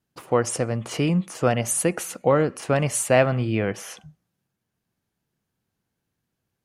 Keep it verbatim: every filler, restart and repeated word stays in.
for seventeen, twenty-six, or twenty-seven years.